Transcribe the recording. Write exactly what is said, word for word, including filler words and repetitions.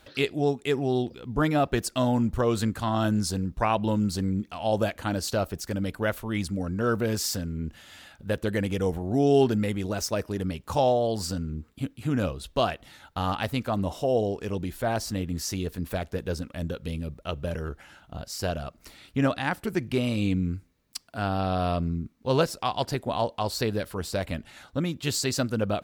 It will it will bring up its own pros and cons and problems and all that kind of stuff. It's going to make referees more nervous and that they're going to get overruled and maybe less likely to make calls, and who knows. But uh, I think on the whole, it'll be fascinating to see if, in fact, that doesn't end up being a, a better uh, setup. You know, after the game, um, well, let's. I'll take. I'll, I'll save that for a second. Let me just say something about